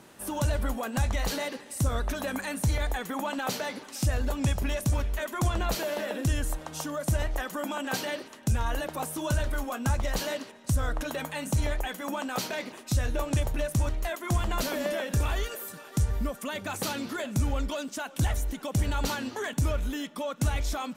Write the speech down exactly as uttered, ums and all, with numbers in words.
Soul everyone I get led. Circle them ends here, everyone I beg. Shell down the place, put everyone I bed. This sure said every man I dead. Now left a soul, everyone I get led. Circle them ends here, everyone I beg. Shell down the place, put everyone I bed. Enough like a sun grain. No one gun chat left, stick up in a man brain. Blood leak out like champagne.